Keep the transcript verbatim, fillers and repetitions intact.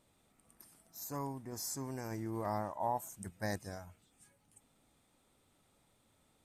So the sooner you are off the better.